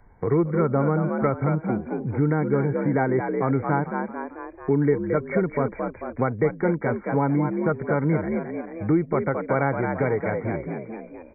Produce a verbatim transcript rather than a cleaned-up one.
रुद्र दमन प्रथमको जुनागढ शिलालेख अनुसार उनले दक्षिण पथ वा डेक्कनका स्वामी सतकर्णीलाई दुई पटक पराजित गरेका थिए।